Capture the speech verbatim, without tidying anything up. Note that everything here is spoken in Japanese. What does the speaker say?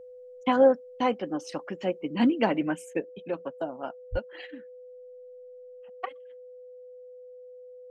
ちゃうタイプの食材って何があります？ひろこさんは。